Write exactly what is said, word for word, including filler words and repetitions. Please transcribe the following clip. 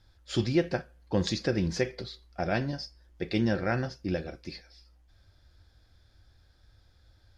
Su dieta consiste de insectos, arañas, pequeñas ranas y lagartijas.